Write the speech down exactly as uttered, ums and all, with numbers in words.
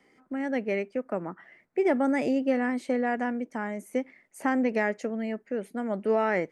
Yapmaya da gerek yok ama bir de bana iyi gelen şeylerden bir tanesi, sen de gerçi bunu yapıyorsun ama dua et.